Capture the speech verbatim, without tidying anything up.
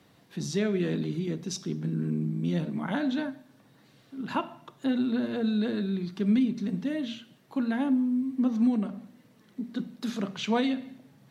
في الزاوية اللي هي تسقي بالمياه المعالجة، الحق الكمية الإنتاج كل عام مضمونة، تفرق شوية